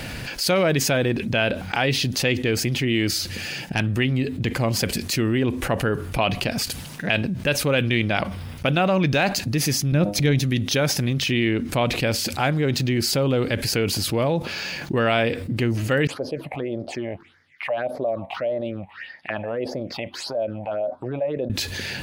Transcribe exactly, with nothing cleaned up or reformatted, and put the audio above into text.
So I decided that I should take those interviews and bring the concept to a real proper podcast. And that's what I'm doing now. But not only that, this is not going to be just an interview podcast. I'm going to do solo episodes as well, where I go very specifically into triathlon training and racing tips and uh, related